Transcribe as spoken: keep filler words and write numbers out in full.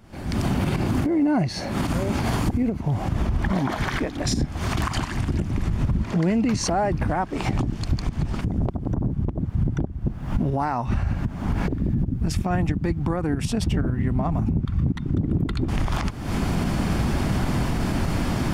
Very nice. Beautiful. Oh my goodness. Windy side crappie. Wow. Let's find your big brother or sister or your mama.